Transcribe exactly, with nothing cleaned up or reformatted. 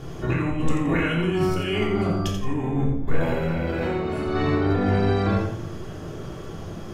We'll do anything to win.